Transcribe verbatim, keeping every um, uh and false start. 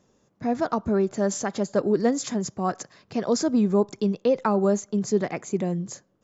Private operators such as the Woodlands Transport can also be roped in eight hours into the accident